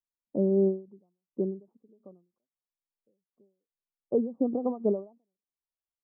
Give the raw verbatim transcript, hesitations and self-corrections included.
eh, digamos, tienen déficit económico, este, ellos siempre como que logran